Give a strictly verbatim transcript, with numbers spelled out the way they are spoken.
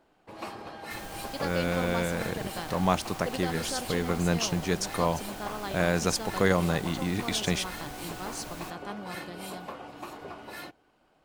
to masz to takie, wiesz, swoje wewnętrzne dziecko e, zaspokojone i, i, i szczęśliwe.